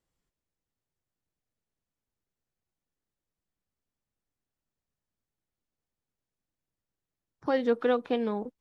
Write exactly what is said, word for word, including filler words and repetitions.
Pues yo creo que no.